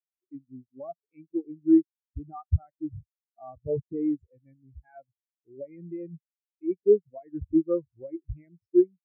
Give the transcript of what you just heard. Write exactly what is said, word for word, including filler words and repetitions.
injuries. Left ankle injury, did not practice uh, both days. And then we have Landon Akers, wide receiver, right hamstring.